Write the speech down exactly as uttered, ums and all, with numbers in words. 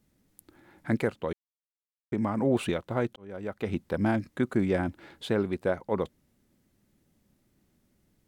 Hän kertoi oppimaan uusia taitoja ja kehittämään kykyjään selvitä odottamista